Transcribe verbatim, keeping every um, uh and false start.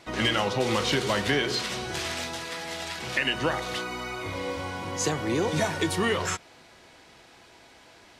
And then I was holding my shit like this, and it dropped. Is that real? Yeah, it's real.